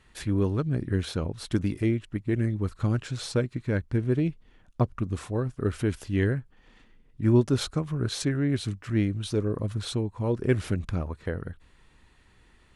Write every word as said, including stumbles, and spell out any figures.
If you will limit yourselves to the age beginning with conscious psychic activity up to the fourth or fifth year, you will discover a series of dreams that are of a so-called infantile character.